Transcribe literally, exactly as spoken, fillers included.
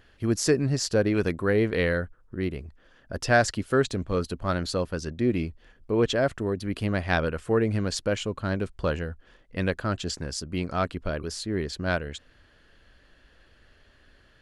He would sit in his study with a grave air, reading, a task he first imposed upon himself as a duty, but which afterwards became a habit, affording him a special kind of pleasure and a consciousness of being occupied with serious matters.